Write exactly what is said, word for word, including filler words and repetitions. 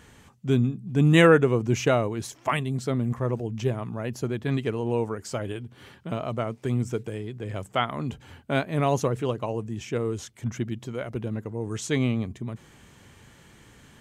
the the narrative of the show is finding some incredible gem, right? So they tend to get a little overexcited uh, about things that they they have found. Uh, and also I feel like all of these shows contribute to the epidemic of over-singing and too much.